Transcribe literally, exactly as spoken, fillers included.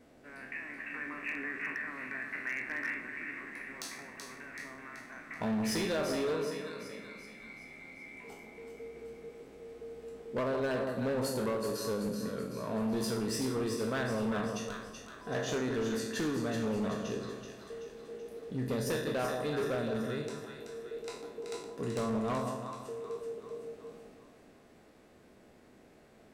Om Sida Sida. What I like most about this uh, on this receiver is the manual notch. Actually, there is two manual notches. You can set it up independently. Put it on and off.